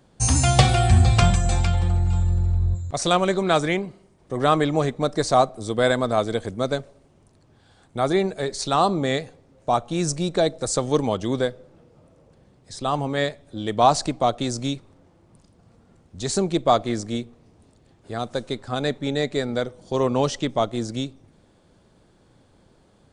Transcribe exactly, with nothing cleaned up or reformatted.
अस्सलाम वालेकुम नाजरीन, प्रोग्राम इल्म व हिकमत के साथ ज़ुबैर अहमद हाज़िर खिदमत है। नाजरीन, इस्लाम में पाकीज़गी का एक तसव्वुर मौजूद है। इस्लाम हमें लिबास की पाकीज़गी, जिस्म की पाकीज़गी, यहाँ तक कि खाने पीने के अंदर खुर व नोश की पाकीज़गी,